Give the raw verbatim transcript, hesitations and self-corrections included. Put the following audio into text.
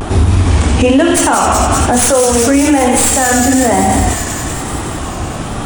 He looked up and saw three men standing there.